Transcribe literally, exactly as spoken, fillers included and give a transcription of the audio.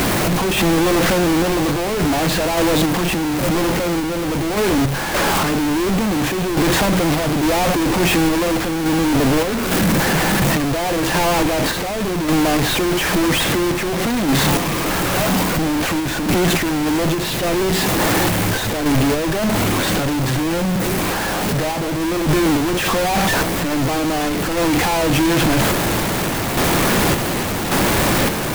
I'm pushing the little thing in the middle of the board, and I said I wasn't pushing the little thing in the middle of the board, and I believed him and figured that something had to be out there pushing the little thing in the middle of the board. And that is how I got started in my search for spiritual things. Went through some Eastern religious studies, studied yoga, studied Zen, dabbled a little bit into witchcraft, and by my early college years, my